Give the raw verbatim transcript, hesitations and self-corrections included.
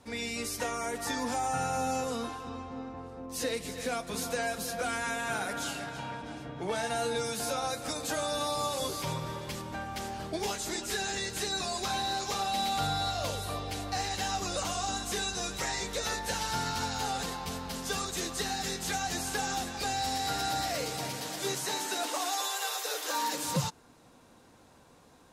Me start to hold, take a couple steps back. When I lose all control, watch me turn into a werewolf, and I will haunt till the break of dawn. Don't you dare to try to stop me. This is the horn of the Black Swan.